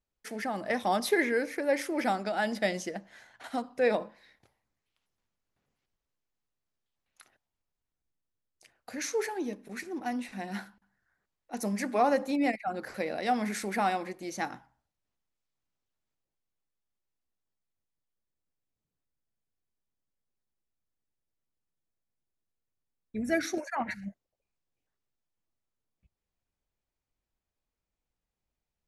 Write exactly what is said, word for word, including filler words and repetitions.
树上的，哎，好像确实睡在树上更安全一些。对哦，可是树上也不是那么安全呀。啊，总之不要在地面上就可以了，要么是树上，要么是地下。你们在树上是吗？